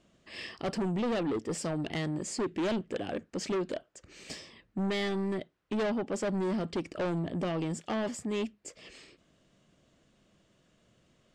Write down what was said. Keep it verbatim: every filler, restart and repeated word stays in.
Att hon blev lite som en superhjälte där på slutet. Men jag hoppas att ni har tyckt om dagens avsnitt.